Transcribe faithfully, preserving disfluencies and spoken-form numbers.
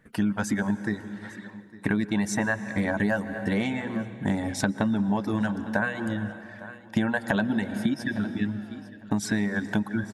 Que él básicamente creo que tiene escenas eh, arriba de un tren, eh, saltando en moto de una montaña, tiene una escalando un edificio también. Entonces el Tom Cruise